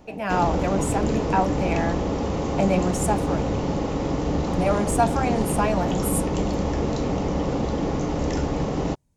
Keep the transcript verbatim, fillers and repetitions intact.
Right now, there was somebody out there and they were suffering. And they were suffering in silence.